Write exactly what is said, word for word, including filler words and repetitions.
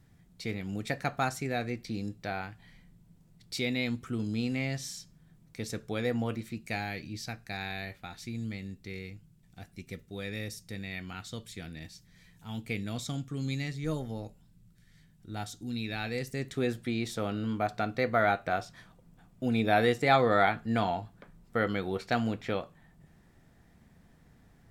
tienen mucha capacidad de tinta, tienen plumines que se puede modificar y sacar fácilmente, así que puedes tener más opciones. Aunque no son plumines JoWo, las unidades de TWSBI son bastante baratas. Unidades de Aurora no, pero me gusta mucho.